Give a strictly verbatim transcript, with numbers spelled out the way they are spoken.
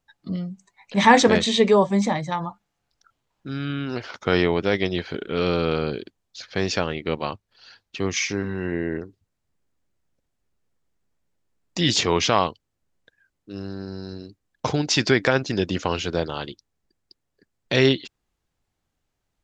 嗯，你还有什么知识给我分享一下吗？嗯，可以，我再给你分呃分享一个吧，就是地球上，嗯，空气最干净的地方是在哪里？A